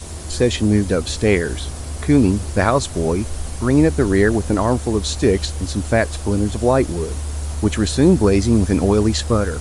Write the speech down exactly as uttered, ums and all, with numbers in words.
Session moved upstairs, Cooney, the houseboy, bringing up the rear with an armful of sticks and some fat splinters of lightwood, which were soon blazing with an oily sputter.